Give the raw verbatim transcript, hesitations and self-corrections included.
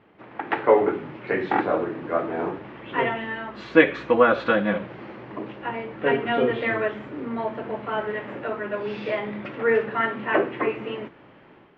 COVID cases have we got now? I don't know. Six, the last I knew. I, I know that there was multiple positives over the weekend through contact tracing.